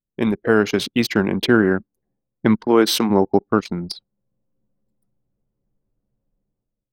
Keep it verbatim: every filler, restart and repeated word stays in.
in the parish's eastern interior, employs some local persons.